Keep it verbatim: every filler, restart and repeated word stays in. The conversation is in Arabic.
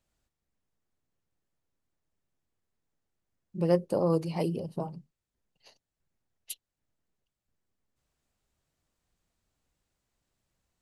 بجد اه، دي حقيقة فعلا.